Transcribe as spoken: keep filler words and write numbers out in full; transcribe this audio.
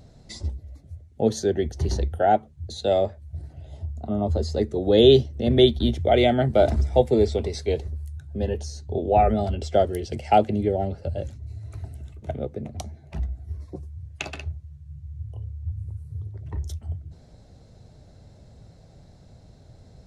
Most of the drinks taste like crap, so I don't know if that's like the way they make each body armor, but hopefully this one tastes good. I mean, it's watermelon and strawberries. Like, how can you go wrong with that? I'm opening it.